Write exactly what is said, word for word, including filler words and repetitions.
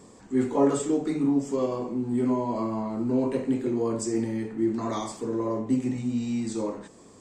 We've called a sloping roof, uh, you know, uh, no technical words in it. We've not asked for a lot of degrees or